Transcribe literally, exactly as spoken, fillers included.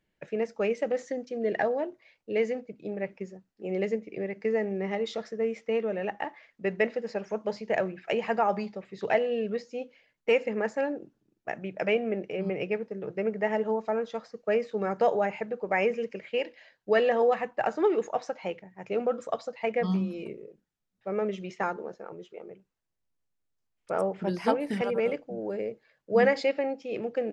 في ناس كويسة، بس أنتِ من الأول لازم تبقي مركّزة، يعني لازم تبقي مركّزة إن هل الشخص ده يستاهل والّا لأ، بتبان في تصرفات بسيطة أوي، في أي حاجة عبيطة، في سؤال بُصّي تافه مثلًا، ب بيبقى باين من من إمم. إجابة اللي قدّامِك ده هل هو فعلًا شخص كويس ومعطاء وهيحبِّك ويبقى عايز لِك الخير، والّا هو حتى أصل هُم بيبقوا في أبسط حاجة، هتلاقيهم برضه في أبسط حاجة إمم. بي فاهمة، مش بيساعدوا مثلًا أو مش بيعملوا. فآه، فتحاولي بالضبط تخلّي بالِك و وأنا إمم. شايفة إن أنتِ ممكن